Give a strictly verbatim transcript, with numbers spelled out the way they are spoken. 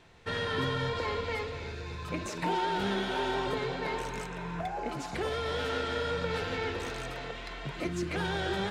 It's coming. It's coming. It's coming.